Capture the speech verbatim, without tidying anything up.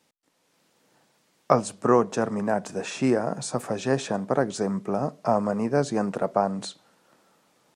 Els brots germinats de xia s'afegeixen, per exemple, a amanides i entrepans.